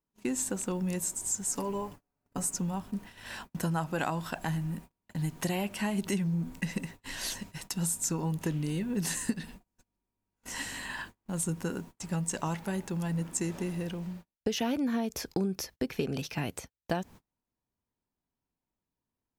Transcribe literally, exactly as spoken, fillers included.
ist, also um jetzt solo was zu machen. Und dann aber auch ein, eine Trägheit im etwas zu unternehmen. Also da, die ganze Arbeit um eine C D herum. Bescheidenheit und Bequemlichkeit. Das